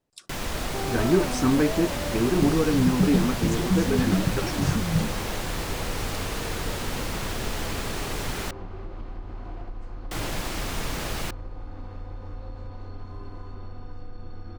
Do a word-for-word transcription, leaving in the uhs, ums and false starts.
Gainera, zenbaitek geure buruaren neurri ematen digute bere nabartasunean.